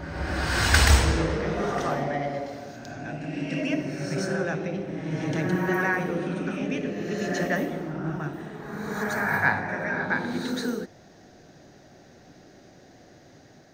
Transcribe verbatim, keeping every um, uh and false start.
hỏi về thực tiễn ngày xưa là cái hình thành trong tương lai, đôi khi chúng ta không biết được cái vị trí đấy, nhưng mà không sao cả các bạn kiến trúc sư